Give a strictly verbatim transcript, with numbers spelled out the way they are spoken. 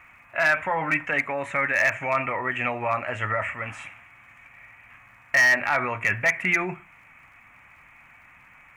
Uh, probably take also the F one, the original one, as a reference. And I will get back to you.